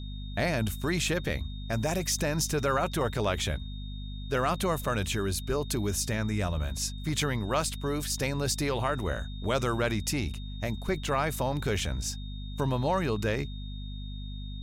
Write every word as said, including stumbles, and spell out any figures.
And free shipping, and that extends to their outdoor collection. Their outdoor furniture is built to withstand the elements, featuring rust-proof stainless steel hardware, weather-ready teak, and quick-dry foam cushions. For Memorial Day,